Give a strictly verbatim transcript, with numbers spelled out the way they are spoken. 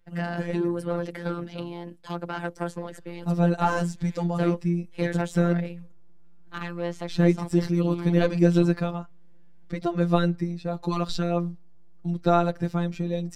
who was willing to come and talk about her personal experience. אבל אז פתאום ראיתי את הצד שהייתי צריך לראות, כנראה בגלל זה זה קרה. פתאום הבנתי שהכל עכשיו מוטל על הכתפיים שלי.